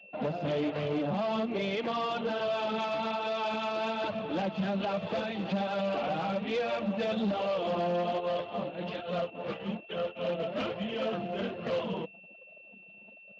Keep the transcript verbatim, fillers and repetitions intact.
حسینی ها میمانند لک لبیک ابی عبدالله لک لبیک ابی عبدالله